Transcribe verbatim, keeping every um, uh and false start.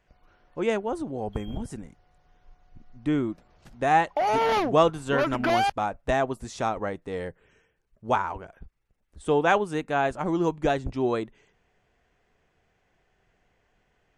Oh yeah, it was a wallbang, wasn't it? Dude, that oh, well-deserved number one spot. That was the shot right there. Wow, guys. So that was it, guys. I really hope you guys enjoyed.